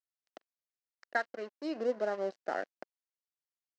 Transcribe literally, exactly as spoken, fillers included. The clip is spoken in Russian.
как пройти игру бравл старс